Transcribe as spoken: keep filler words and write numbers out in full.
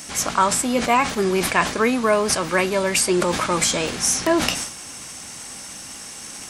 So I'll see you back when we've got three rows of regular single crochets. Okay.